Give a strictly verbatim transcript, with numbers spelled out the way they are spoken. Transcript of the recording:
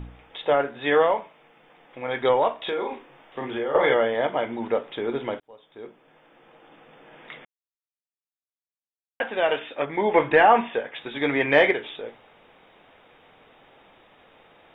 start at zero. I'm going to go up two from zero. Here I am. I've moved up two. This is my plus two. After that, it's a move of down six. This is going to be a negative six.